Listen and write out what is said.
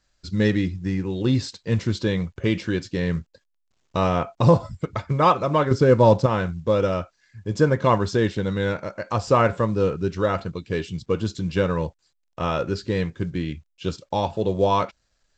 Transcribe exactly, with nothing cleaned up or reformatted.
maybe the least interesting Patriots game. Uh, oh, not I'm not going to say of all time, but uh, it's in the conversation. I mean, aside from the the draft implications, but just in general, uh, this game could be just awful to watch.